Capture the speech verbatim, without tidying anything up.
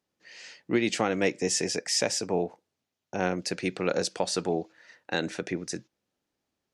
really trying to make this as accessible um, to people as possible, and for people to